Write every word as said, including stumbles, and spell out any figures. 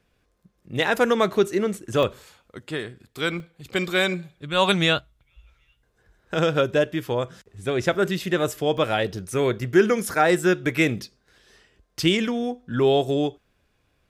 Ne, einfach nur mal kurz in uns. So. Okay, drin. Ich bin drin. Ich bin auch in mir. Heard that before. So, ich habe natürlich wieder was vorbereitet. So, die Bildungsreise beginnt. Telu, Loro,